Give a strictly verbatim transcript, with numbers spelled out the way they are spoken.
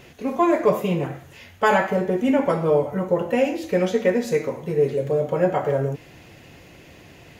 Truco de cocina, para que el pepino cuando lo cortéis que no se quede seco. Diréis, le puedo poner papel aluminio.